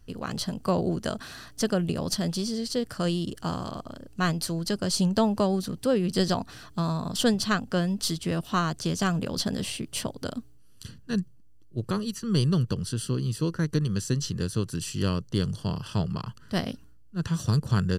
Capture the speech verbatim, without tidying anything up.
完成购物的这个流程，其实是可以呃满足这个行动购物族对于这种呃顺畅跟直觉化结账流程的需求的。那我刚一直没弄懂，是说你说在跟你们申请的时候只需要电话号码，对，那他还款的